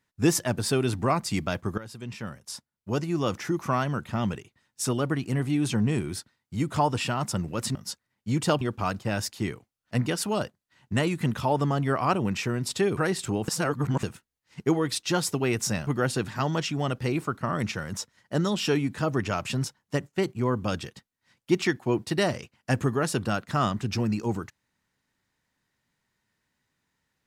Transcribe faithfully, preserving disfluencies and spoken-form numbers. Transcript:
This episode is brought to you by Progressive Insurance. Whether you love true crime or comedy, celebrity interviews or news, you call the shots on what's news. You tell your podcast queue. And guess what? Now you can call them on your auto insurance too. Price tool. It works just the way it sounds. Progressive, how much you want to pay for car insurance, and they'll show you coverage options that fit your budget. Get your quote today at progressive dot com to join the over